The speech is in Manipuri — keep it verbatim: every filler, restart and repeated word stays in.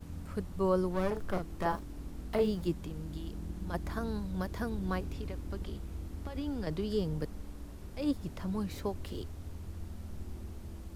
ꯐꯨꯠꯕꯣꯜ ꯋꯥꯔꯜ ꯀꯞꯇ ꯑꯩꯒꯤ ꯇꯤꯝꯒꯤ ꯃꯊꯪ ꯃꯊꯪ ꯃꯥꯏꯊꯤꯔꯛꯄꯒꯤ ꯄꯔꯤꯡ ꯑꯗꯨ ꯌꯦꯡꯕꯗ ꯑꯩꯒꯤ ꯊꯝꯃꯣꯏ ꯁꯣꯛꯈꯤ꯫